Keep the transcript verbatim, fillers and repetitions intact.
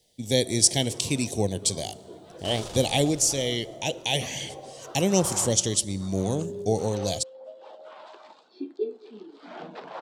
that is kind of kitty corner to that. All right. That I would say, I, I, I don't know if it frustrates me more or, or less.